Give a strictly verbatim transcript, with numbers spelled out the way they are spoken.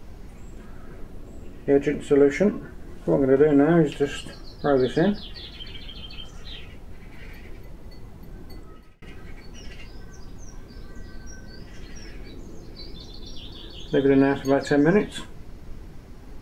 detergent solution. What I'm going to do now is just throw this in. Leave it in there for about ten minutes.